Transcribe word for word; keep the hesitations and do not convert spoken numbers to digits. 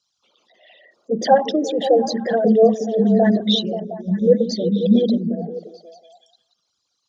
The titles refer to Cardiff in Lanarkshire and Riverton in Edinburgh.